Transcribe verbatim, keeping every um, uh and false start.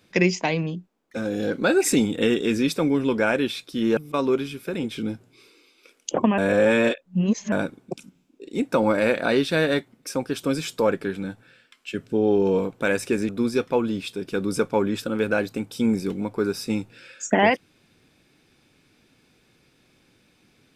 acreditar em mim. É, mas assim, é- existem alguns lugares que há valores diferentes, né? Como É, assim? é, então, é, aí já é- são questões históricas, né? Tipo, parece que existe dúzia paulista, que a dúzia paulista na verdade tem quinze alguma coisa assim. Sério?